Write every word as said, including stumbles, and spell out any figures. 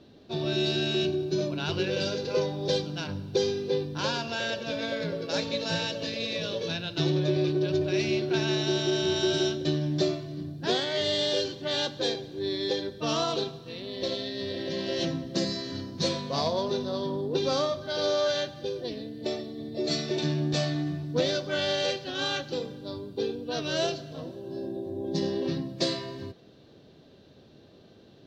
When, when I lived on the night, I lied to her like he lied to him, and I know it just ain't right. There is a trap that we're falling in, falling over, we both know it's a sin. We'll break the hearts of those who love us more.